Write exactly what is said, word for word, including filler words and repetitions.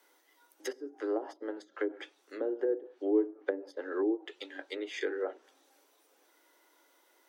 This is the last manuscript Mildred Worth Benson wrote in her initial run.